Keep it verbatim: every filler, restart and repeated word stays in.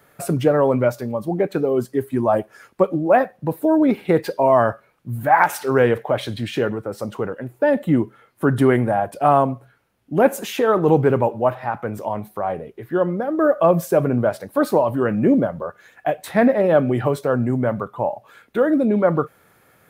some general investing ones. We'll get to those if you like. But let before we hit our vast array of questions you shared with us on Twitter, and thank you for doing that, um, let's share a little bit about what happens on Friday. If you're a member of Seven Investing, first of all, if you're a new member, at ten a m we host our new member call. During the new member